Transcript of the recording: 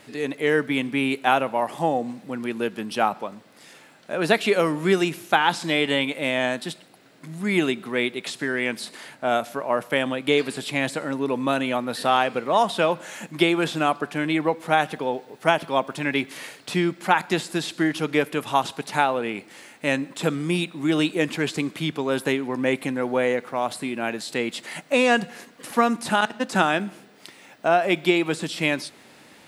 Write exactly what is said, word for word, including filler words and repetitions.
an Airbnb out of our home when we lived in Joplin. It was actually a really fascinating and just really great experience uh, for our family. It gave us a chance to earn a little money on the side, but it also gave us an opportunity, a real practical, practical opportunity to practice the spiritual gift of hospitality and to meet really interesting people as they were making their way across the United States. And from time to time, uh, it gave us a chance